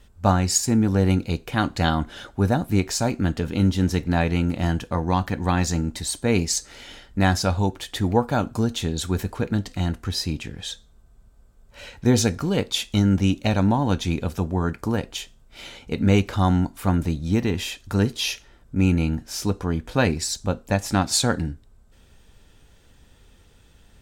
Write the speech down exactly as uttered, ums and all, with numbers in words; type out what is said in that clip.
by simulating a countdown without the excitement of engines igniting and a rocket rising to space, NASA hoped to work out glitches with equipment and procedures. There's a glitch in the etymology of the word glitch. It may come from the Yiddish glitch, meaning slippery place, but that's not certain.